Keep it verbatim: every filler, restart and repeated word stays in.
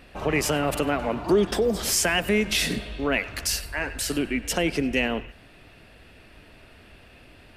What do you say after that one? Brutal, savage, wrecked, absolutely taken down.